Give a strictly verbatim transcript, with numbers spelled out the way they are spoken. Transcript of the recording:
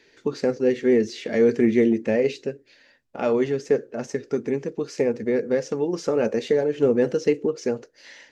por cento das vezes. Aí outro dia ele testa. Ah, hoje você acertou trinta por cento. E vê, vê essa evolução, né? Até chegar nos noventa, cem por cento.